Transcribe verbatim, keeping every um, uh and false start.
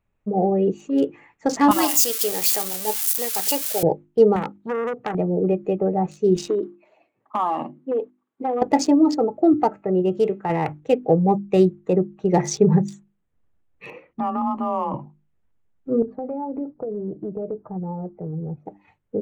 も多いし、そう、寒いはい。地域の人も、もなんか結構今、ヨーロッパでも売れてるらしいし。はい。で、で、私もそのコンパクトにできるから、結構持って行ってる気がします。なるほど。うん、それをリュックに入れるかなって思いました。